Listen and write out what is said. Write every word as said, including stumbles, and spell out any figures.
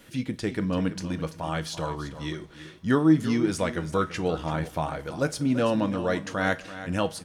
If you could take a moment to leave a five-star review. Your review is like a virtual high five. It lets me know I'm on the right track and helps